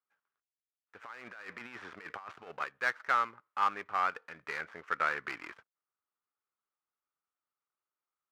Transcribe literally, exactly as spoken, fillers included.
Defining Diabetes is made possible by Dexcom, Omnipod, and Dancing for Diabetes.